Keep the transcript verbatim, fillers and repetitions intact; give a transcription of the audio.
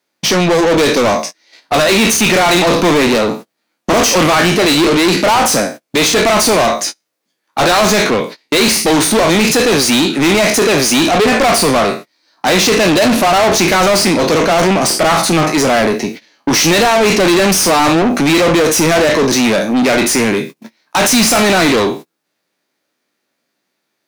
všemu Bohu obětovat. Ale egyptský král jim odpověděl, proč odvádíte lidi od jejich práce? Běžte pracovat. A dál řekl, je jich spoustu a vy mi chcete vzít, vy mě chcete vzít, aby nepracovali. A ještě ten den farao přikázal svým otrokářům a správcům nad Izraelity. Už nedávejte lidem slámu k výrobě cihel jako dříve, oni dělali cihly. Ať si ji sami najdou.